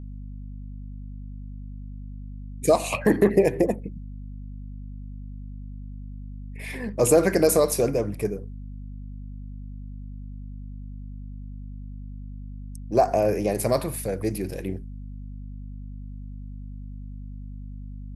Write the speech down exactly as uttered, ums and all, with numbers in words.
صح. اصل انا فاكر ان انا سمعت السؤال ده قبل كده. لا، آه، يعني سمعته في فيديو تقريبا.